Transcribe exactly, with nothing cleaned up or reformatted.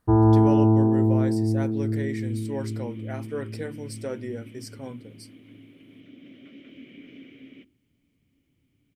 The developer revised his application source code after a careful study of its contents.